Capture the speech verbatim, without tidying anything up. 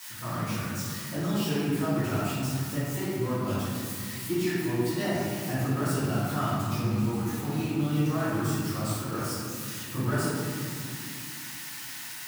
car insurance, and they'll show you coverage options that fit your budget. Get your quote today at Progressive dot com to join the over twenty-eight million drivers who trust Progressive. Progressive.